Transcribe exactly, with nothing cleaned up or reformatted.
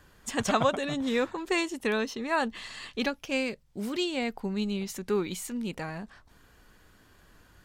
자, 잠어드는 이유 홈페이지 들어오시면 이렇게 우리의 고민일 수도 있습니다.